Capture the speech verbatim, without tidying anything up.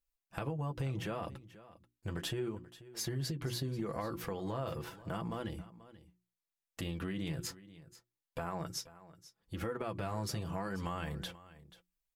Have a well-paying job. Number two, seriously pursue your art for love, not money. The ingredients. Balance. You've heard about balancing heart and mind.